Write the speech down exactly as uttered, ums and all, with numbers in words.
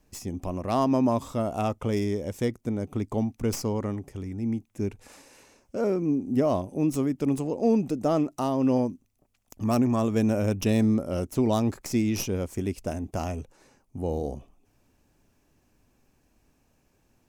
Sie ein Panorama machen, auch ein bisschen Effekte, ein bisschen Kompressoren, ein bisschen Limiter, ähm, ja, und so weiter und so fort. Und dann auch noch, manchmal, wenn ein Jam äh, zu lang war, äh, vielleicht ein Teil, wo